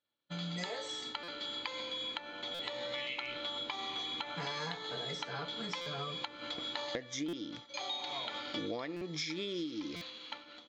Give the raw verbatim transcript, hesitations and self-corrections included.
Miss? Ah, but I stopped myself. A G. Oh. One G.